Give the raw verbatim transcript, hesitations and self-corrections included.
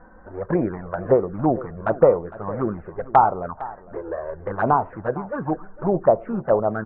di aprire il Vangelo di Luca e di Matteo, che sono gli unici che parlano del, della nascita di Gesù, Luca cita una